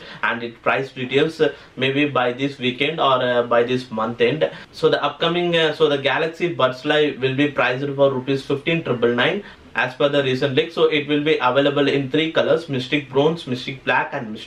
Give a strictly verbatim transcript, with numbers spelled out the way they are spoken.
and its price details uh, maybe by this weekend or uh, by this month end. So the upcoming uh, so the Galaxy Buds Live will be priced for rupees fifteen nine nine nine as per the recent leak. So it will be available in three colors: Mystic Bronze, Mystic Black and Mystic